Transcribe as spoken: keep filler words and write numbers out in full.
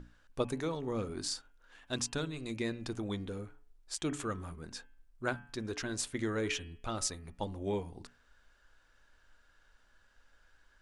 But the girl rose, and turning again to the window, stood for a moment, wrapped in the transfiguration passing upon the world.